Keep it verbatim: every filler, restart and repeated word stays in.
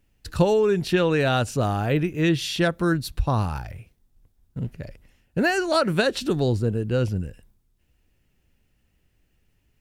cold and chilly outside is shepherd's pie. Okay. And that has a lot of vegetables in it, doesn't it?